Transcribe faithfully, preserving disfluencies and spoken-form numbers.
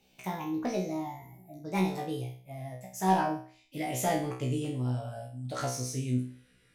يعني كل البلدان الغربية سارعوا إلى إرسال منقذين ومتخصصين